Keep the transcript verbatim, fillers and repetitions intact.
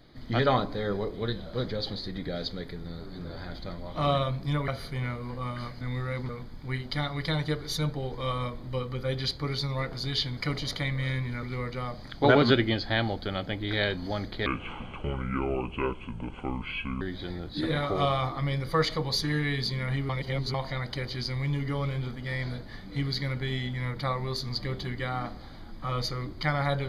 You hit on it there. What what, did, what adjustments did you guys make in the in the halftime locker room? Um, you know, you know, uh, and we were able to. We kind we kind of kept it simple, uh, but but they just put us in the right position. Coaches came in, you know, to do our job. What was it against Hamilton? I think he had one catch for twenty yards after the first series in the second yeah, quarter. Uh, I mean, the first couple of series, you know, he was on all kind of catches, and we knew going into the game that he was going to be, you know, Tyler Wilson's go-to guy. Uh, so kind of had to